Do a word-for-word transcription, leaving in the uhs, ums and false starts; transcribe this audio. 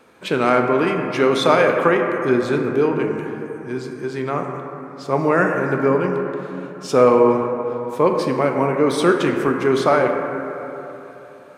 And I believe Josiah Crape is in the building. Is, is he not? Somewhere in the building. So, folks, you might want to go searching for Josiah